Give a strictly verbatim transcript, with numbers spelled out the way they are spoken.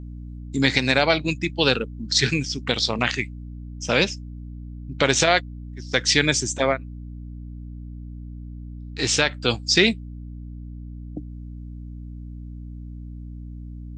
y me generaba algún tipo de repulsión de su personaje, ¿sabes? Me parecía que sus acciones estaban... Exacto, sí,